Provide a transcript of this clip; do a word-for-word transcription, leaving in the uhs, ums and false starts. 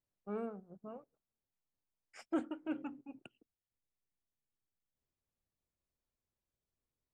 Mm, ujú.